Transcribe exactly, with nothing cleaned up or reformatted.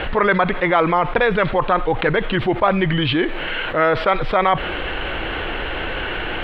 problématique également très importante au Québec qu'il ne faut pas négliger. Euh, ça, ça n'a